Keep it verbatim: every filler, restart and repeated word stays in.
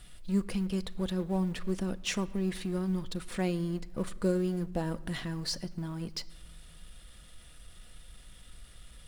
You can get what I want without trouble if you are not afraid of going about the house at night.